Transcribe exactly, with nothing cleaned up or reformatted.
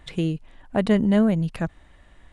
he, I don't know any couple.